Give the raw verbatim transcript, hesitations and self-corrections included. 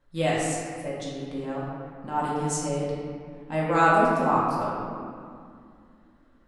Yes, said Jimmie Dale, nodding his head. I rather thought so.